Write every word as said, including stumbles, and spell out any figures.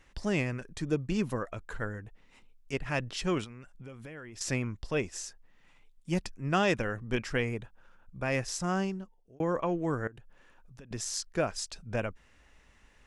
plan to the beaver occurred. It had chosen the very same place. Yet neither betrayed, by a sign or a word, the disgust that a